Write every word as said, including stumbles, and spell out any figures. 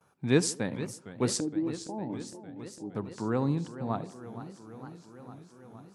This thing was supposed to be the brilliant light.